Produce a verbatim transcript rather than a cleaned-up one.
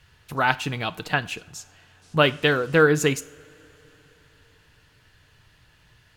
ratcheting up the tensions. Like there there is a